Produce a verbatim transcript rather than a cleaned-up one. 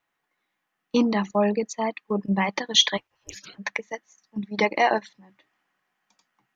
In der Folgezeit wurden weitere Strecken instand gesetzt und wieder eröffnet.